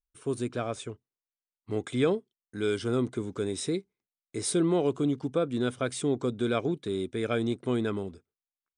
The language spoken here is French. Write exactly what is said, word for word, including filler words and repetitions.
Fausse déclaration. Mon client, le jeune homme que vous connaissez, est seulement reconnu coupable d'une infraction au code de la route et payera uniquement une amende.